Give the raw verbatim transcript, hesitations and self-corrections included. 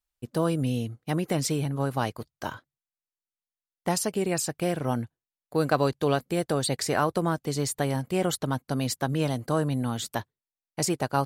toimii ja miten siihen voi vaikuttaa. Tässä kirjassa kerron, kuinka voit tulla tietoiseksi automaattisista ja tiedostamattomista mielen toiminnoista ja sitä kautta